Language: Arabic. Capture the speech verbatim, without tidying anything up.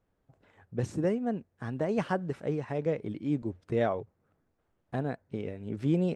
بس دايما عند اي حد في اي حاجة الايجو بتاعه. انا يعني فيني